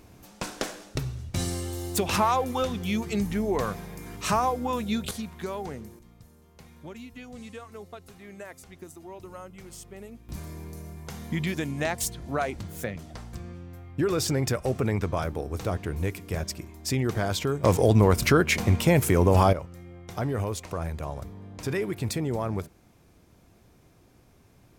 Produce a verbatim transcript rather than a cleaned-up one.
So how will you endure? How will you keep going? What do you do when you don't know what to do next because the world around you is spinning? You do the next right thing. You're listening to Opening the Bible with Doctor Nick Gatzke, Senior Pastor of Old North Church in Canfield, Ohio. I'm your host, Brian Dolan. Today we continue on with